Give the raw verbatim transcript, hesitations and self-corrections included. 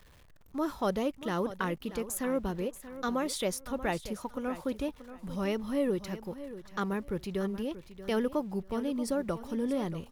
মই সদায় ক্লাউড আৰ্কিটেকচাৰৰ বাবে আমাৰ শ্ৰেষ্ঠ প্ৰাৰ্থীসকলৰ সৈতে ভয়ে ভয়ে ৰৈ থাকোঁ। আমাৰ প্ৰতিদ্বন্দ্বীয়ে তেওঁলোকক গোপনে নিজৰ দখললৈ আনে।